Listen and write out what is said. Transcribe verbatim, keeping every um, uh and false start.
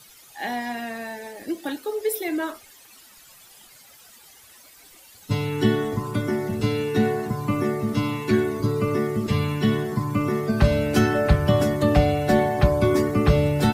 آه نقول لكم بسلامه.